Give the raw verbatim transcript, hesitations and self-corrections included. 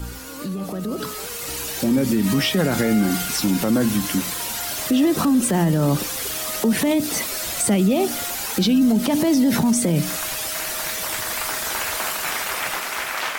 Il y a quoi d'autre? On a des bouchées à la reine, qui sont pas mal du tout. Je vais prendre ça alors. Au fait, ça y est, j'ai eu mon CAPES de français.